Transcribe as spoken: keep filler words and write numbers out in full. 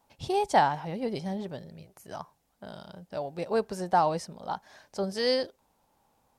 Hieja 好像有点像日本人的名字哦，呃，对，我不我也不知道为什么啦。总之，